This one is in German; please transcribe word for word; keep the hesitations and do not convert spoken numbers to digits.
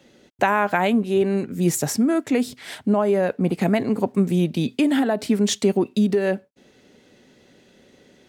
da reingehen, wie ist das möglich, neue Medikamentengruppen wie die inhalativen Steroide